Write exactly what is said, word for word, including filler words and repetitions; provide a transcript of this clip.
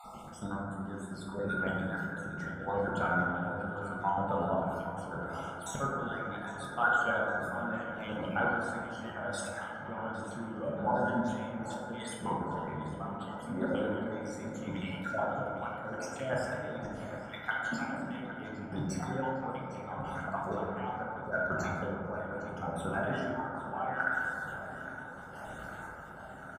So now he gives this great advantage for the time on the left. Circling as touchdown on that game. I would say she has goes to Marvin James Facebook. He's from the other C T V. Coach Cassidy. The real point on that particular play. So that is